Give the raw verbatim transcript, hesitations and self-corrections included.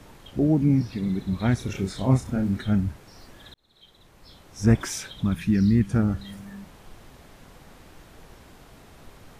Boden, den wir mit dem Reißverschluss raustreiben können. sechs mal vier Meter.